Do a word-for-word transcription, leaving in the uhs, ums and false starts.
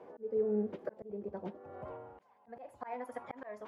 Dito yung kakadidentita ko. Mag-expire na sa September. So,